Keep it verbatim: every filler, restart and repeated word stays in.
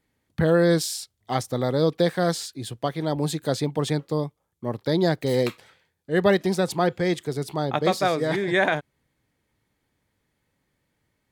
Paris hasta Laredo, Texas, y su página música cien por ciento norteña, que everybody thinks that's my page because it's my I basis. Thought that was yeah. you, yeah.